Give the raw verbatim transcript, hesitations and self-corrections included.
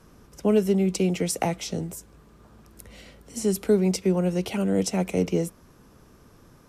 with one of the new dangerous actions. This is proving to be one of the counterattack ideas